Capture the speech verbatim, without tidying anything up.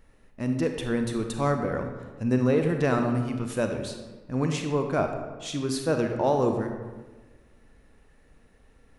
and dipped her into a tar barrel, and then laid her down on a heap of feathers. And when she woke up, she was feathered all over.